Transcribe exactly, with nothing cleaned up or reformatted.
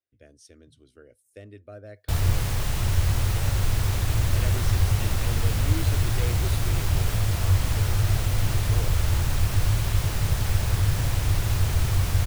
Ben Simmons was very offended by that comment. And ever since then, and the news of the day this week was